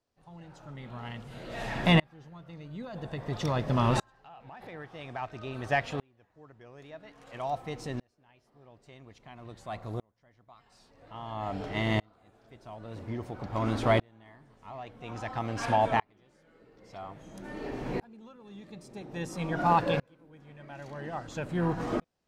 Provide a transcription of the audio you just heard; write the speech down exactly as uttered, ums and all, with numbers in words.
Opponents for me, Brian. And if there's one thing that you had to pick that you like the most. Uh, my favorite thing about the game is actually the portability of it. It all fits in this nice little tin, which kind of looks like a little treasure box. Um, and it fits all those beautiful components right in there. I like things that come in small packages. So, I mean, literally, you can stick this in your pocket and keep it with you no matter where you are. So if you're